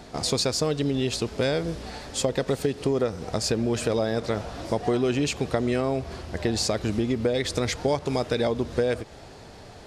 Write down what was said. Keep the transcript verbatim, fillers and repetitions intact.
A associação administra o P E V, só que a prefeitura, a CEMUSF, ela entra com apoio logístico, com caminhão, aqueles sacos big bags, transporta o material do P E V.